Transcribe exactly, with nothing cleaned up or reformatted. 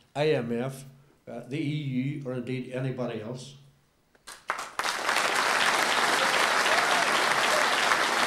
I M F, uh, the E U, or indeed anybody else.